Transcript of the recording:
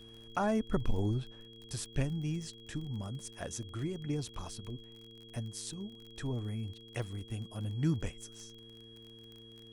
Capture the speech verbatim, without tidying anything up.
I propose to spend these two months as agreeably as possible, and so to arrange everything on a new basis.